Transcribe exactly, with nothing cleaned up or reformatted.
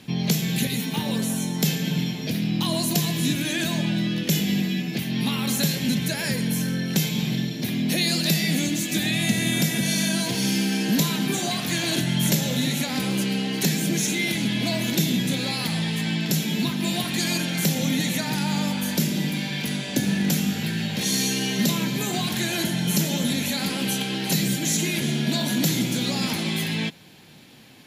Geef alles, alles wat je wil, maar zet de tijd heel even stil. Maak me wakker voor je gaat, het is misschien nog niet te laat. Maak me wakker voor je gaat. Maak me wakker voor je gaat, het is misschien nog niet te laat.